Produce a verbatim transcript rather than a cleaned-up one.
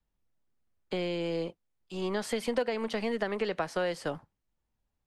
Eh, y no sé, siento que hay mucha gente también que le pasó eso.